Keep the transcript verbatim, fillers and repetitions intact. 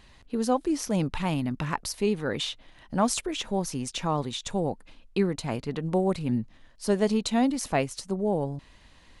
He was obviously in pain and perhaps feverish, and Osterbridge Hawsey's childish talk irritated and bored him, so that he turned his face to the wall.